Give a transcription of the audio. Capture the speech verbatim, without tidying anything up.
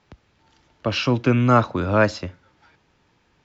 пошел ты нахуй гаси